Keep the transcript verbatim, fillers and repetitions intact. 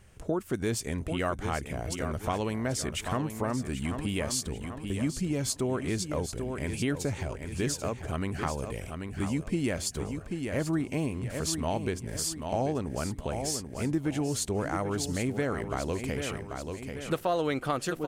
Support for this N P R podcast and the following message come from the U P S Store. The U P S Store is open and here to help this upcoming holiday. The U P S Store, every ing for small business, all in one place. Individual store hours may vary by location. The following concert